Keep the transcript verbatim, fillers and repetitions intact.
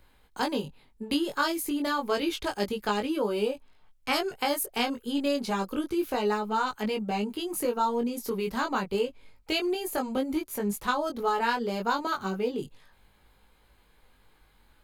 અને ડીઆઈસીના વરિષ્ઠ અધિકારીઓએ એમએસએમઈને જાગૃતિ ફેલાવવા અને બેંકિંગ સેવાઓની સુવિધા માટે તેમની સંબંધિત સંસ્થાઓ દ્વારા લેવામાં આવેલી